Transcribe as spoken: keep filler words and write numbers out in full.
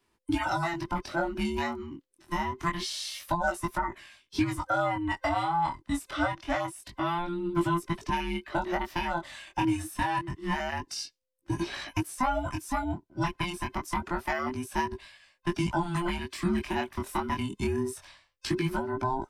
Yeah, and about um, the, um, the British philosopher. He was on, uh, this podcast, um, with Elizabeth Day called How to Fail, and he said that it's so, it's so, like, basic but so profound. He said that the only way to truly connect with somebody is to be vulnerable,